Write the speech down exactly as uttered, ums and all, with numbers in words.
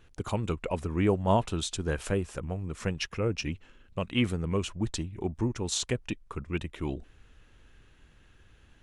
The conduct of the real martyrs to their faith among the French clergy, not even the most witty or brutal sceptic could ridicule.